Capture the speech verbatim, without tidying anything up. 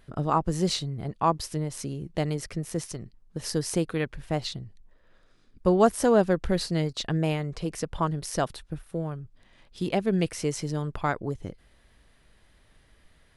of opposition and obstinacy than is consistent with so sacred a profession. But whatsoever personage a man takes upon himself to perform, he ever mixes his own part with it.